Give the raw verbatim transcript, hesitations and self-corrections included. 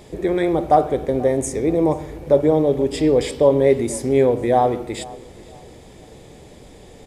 Ima takve tendencije. Vidimo da bi on odlučivao što mediji smiju objaviti.